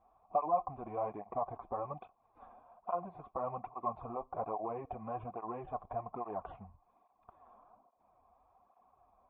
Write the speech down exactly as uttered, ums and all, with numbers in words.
Well, welcome to the iodine clock experiment. And this experiment we're going to look at a way to measure the rate of a chemical reaction.